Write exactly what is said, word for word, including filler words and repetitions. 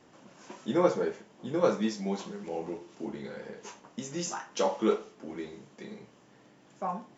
You know what's my you know what's this most memorable pudding I had is this chocolate pudding thing